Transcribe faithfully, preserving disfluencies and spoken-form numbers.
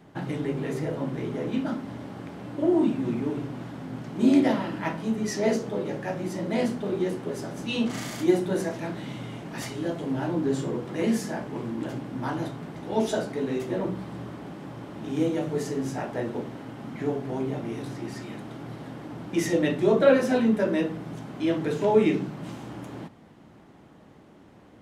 en la iglesia donde ella iba. Uy, uy, uy. Mira, aquí dice esto y acá dicen esto y esto es así y esto es acá. Así la tomaron de sorpresa con las malas cosas que le dijeron. Y ella fue sensata, dijo, yo voy a ver si es cierto. Y se metió otra vez al internet y empezó a oír